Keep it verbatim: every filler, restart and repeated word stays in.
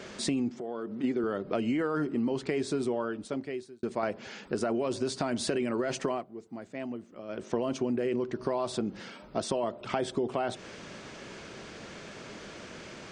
seen for either a, a year in most cases, or in some cases, if I, as I was this time, sitting in a restaurant with my family uh, for lunch one day and looked across and I saw a high school class.